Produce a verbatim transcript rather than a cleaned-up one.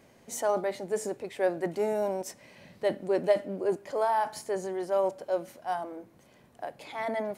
Celebrations. This is a picture of the dunes that would, that was collapsed as a result of um, a cannon